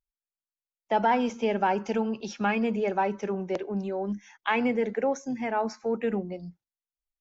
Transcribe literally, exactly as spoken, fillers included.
Dabei ist die Erweiterung, ich meine die Erweiterung der Union, eine der großen Herausforderungen.